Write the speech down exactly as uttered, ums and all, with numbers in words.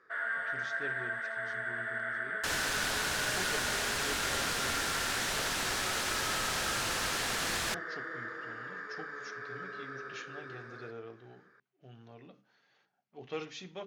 Turistler görmüştü bizim bulunduğumuz yeri. Çok çok büyüktü onlar. Çok güçlü demek ki yurt dışından geldiler herhalde o onlarla. O tarz bir şey bak.